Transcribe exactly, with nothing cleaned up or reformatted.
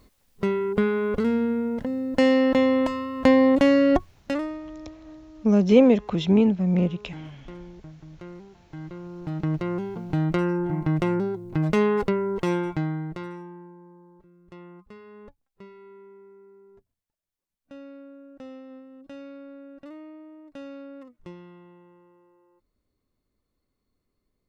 Владимир Кузьмин в Америке.